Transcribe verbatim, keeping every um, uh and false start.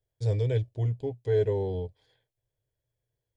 pensando en el pulpo, pero